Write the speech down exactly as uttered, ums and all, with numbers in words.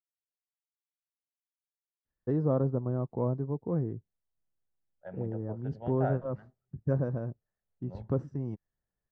Seis horas da manhã eu acordo e vou correr. É muita É, a força minha de esposa, vontade, né? e tipo Não, assim,